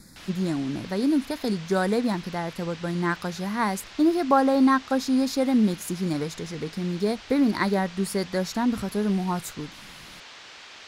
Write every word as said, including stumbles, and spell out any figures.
دی اونه. و یه نکته خیلی جالبی هم که در ارتباط با این نقاشی هست اینه که بالای نقاشی یه شعر مکزیکی نوشته شده که میگه ببین اگر دوست داشتم به خاطر موهات بود.